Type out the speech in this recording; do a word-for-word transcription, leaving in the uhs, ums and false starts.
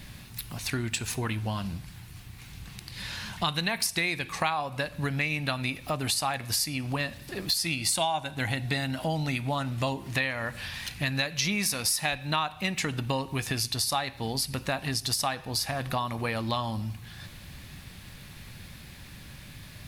uh, through to forty-one. Uh, the next day, the crowd that remained on the other side of the sea, went, sea saw that there had been only one boat there, and that Jesus had not entered the boat with his disciples, but that his disciples had gone away alone.